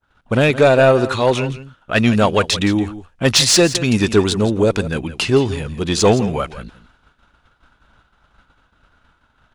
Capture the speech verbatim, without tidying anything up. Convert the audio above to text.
When I got out of the cauldron, I knew not what to do, and she said to me that there was no weapon that would kill him but his own weapon.